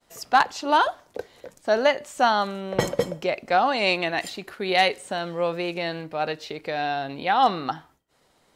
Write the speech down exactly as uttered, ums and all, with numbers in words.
spatula. So let's um, get going and actually create some raw vegan butter chicken. Yum!